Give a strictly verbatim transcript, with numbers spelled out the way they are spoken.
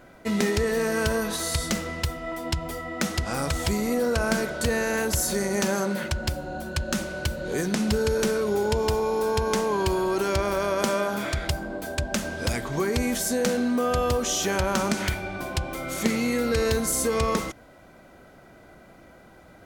Yes, I feel like dancing in the water, like waves in motion, feeling so